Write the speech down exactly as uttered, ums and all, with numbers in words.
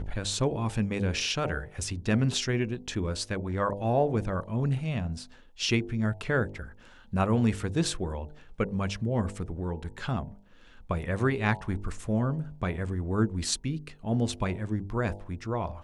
has so often made us shudder as he demonstrated it to us that we are all with our own hands shaping our character, not only for this world, but much more for the world to come. By every act we perform, by every word we speak, almost by every breath we draw.